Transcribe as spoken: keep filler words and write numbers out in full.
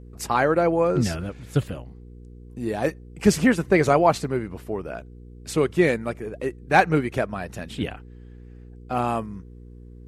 tired I was. No, that's a film. Yeah, because here's the thing: is I watched the movie before that, so again, like it, that movie kept my attention. Yeah. Um,